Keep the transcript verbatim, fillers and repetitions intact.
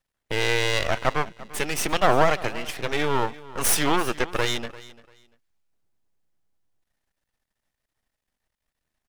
é, acaba sendo em cima da hora, cara. A gente fica meio ansioso até pra ir, né?